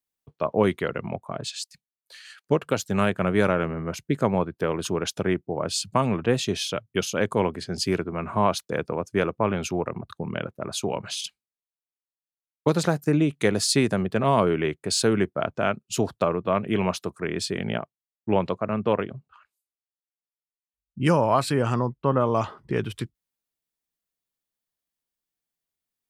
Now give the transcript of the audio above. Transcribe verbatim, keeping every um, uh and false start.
tota, oikeudenmukaisesti. Podcastin aikana vierailemme myös pikamuotiteollisuudesta riippuvaisessa Bangladeshissa, jossa ekologisen siirtymän haasteet ovat vielä paljon suuremmat kuin meillä täällä Suomessa. Voitaisiin lähteä liikkeelle siitä, miten A Y-liikkeessä ylipäätään suhtaudutaan ilmastokriisiin ja luontokadon torjuntaan. Joo, asiahan on todella tietysti